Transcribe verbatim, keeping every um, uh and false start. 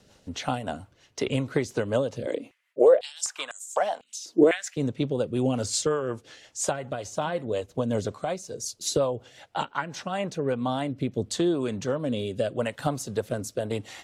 in China to increase their military. We're asking our friends. We're asking the people that we want to serve side by side with when there's a crisis. So uh, I'm trying to remind people, too, in Germany that when it comes to defense spending,